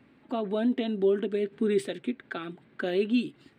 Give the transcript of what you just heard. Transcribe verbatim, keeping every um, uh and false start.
का one ten volt पे पूरी सर्किट काम करेगी।